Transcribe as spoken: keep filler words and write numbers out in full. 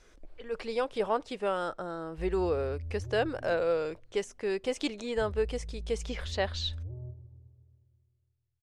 Le client qui rentre, qui veut un, un vélo euh, custom, euh, qu'est-ce que qu'est-ce qu'il guide un peu? Qu'est-ce qu'il qu'est-ce qu'il recherche?